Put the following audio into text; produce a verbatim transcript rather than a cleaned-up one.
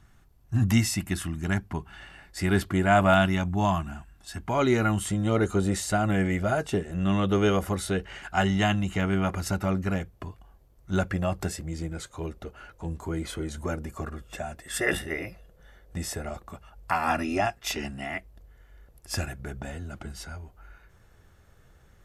Dissi che sul Greppo si respirava aria buona. Se Poli era un signore così sano e vivace, non lo doveva forse agli anni che aveva passato al Greppo? La Pinotta si mise in ascolto con quei suoi sguardi corrucciati. «Sì, sì», disse Rocco, «aria ce n'è». Sarebbe bella, pensavo.